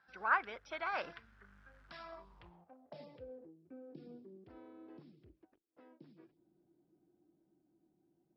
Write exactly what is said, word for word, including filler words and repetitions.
Drive it today.